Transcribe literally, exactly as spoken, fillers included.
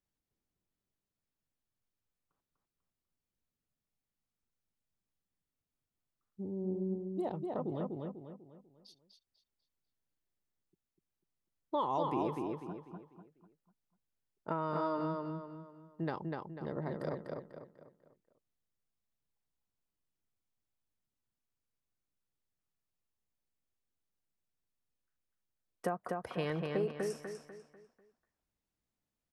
Mm, yeah, yeah, probably. probably. Well, I'll be. be, be, be, be. Um, no, no, no, never had never go, go, go, go, go. Duck, duck pancakes. pancakes.